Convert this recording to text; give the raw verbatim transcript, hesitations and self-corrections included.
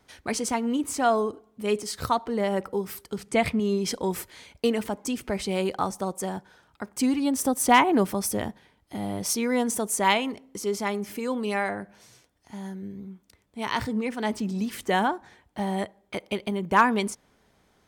Maar ze zijn niet zo wetenschappelijk of, of technisch of innovatief per se als dat de Arcturians dat zijn of als de uh, Sirians dat zijn. Ze zijn veel meer, um, nou ja, eigenlijk meer vanuit die liefde uh, en, en het daar mensen